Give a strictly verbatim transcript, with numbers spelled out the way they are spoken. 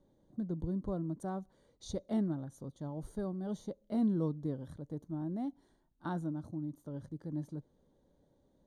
מדברים פה על מצב שאין מה לעשות, שהרופא אומר שאין לו דרך לתת מענה, אז אנחנו נצטרך להיכנס